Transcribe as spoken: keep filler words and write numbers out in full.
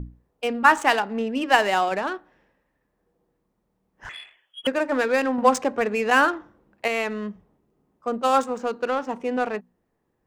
en base a la, mi vida de ahora, yo creo que me veo en un bosque perdida, em, con todos vosotros, haciendo re-